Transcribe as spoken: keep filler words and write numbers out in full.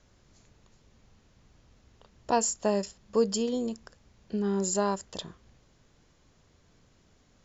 поставь будильник на завтра